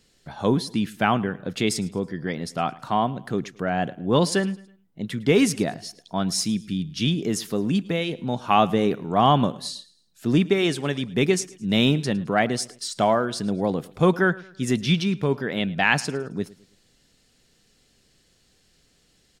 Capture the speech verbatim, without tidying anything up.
host, the founder of chasing poker greatness dot com, Coach Brad Wilson. And today's guest on C P G is Felipe Mojave Ramos. Felipe is one of the biggest names and brightest stars in the world of poker. He's a G G Poker ambassador with